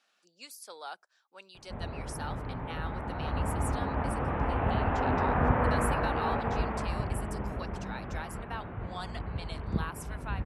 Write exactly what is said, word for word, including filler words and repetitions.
used to look when you did them yourself, and now with the Mani system is a complete game changer. The best thing about Olive and June too is it's a quick dry. Dries in about one minute, lasts for five